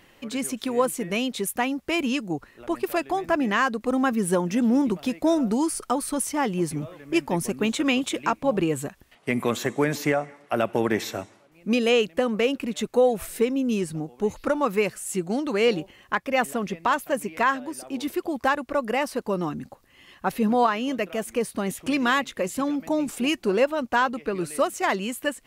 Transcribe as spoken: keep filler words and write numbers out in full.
Disse que o Ocidente está em perigo, porque foi contaminado por uma visão de mundo que conduz ao socialismo e, consequentemente, à pobreza. E, em consequência, à pobreza. Milei também criticou o feminismo por promover, segundo ele, a criação de pastas e cargos e dificultar o progresso econômico. Afirmou ainda que as questões climáticas são um conflito levantado pelos socialistas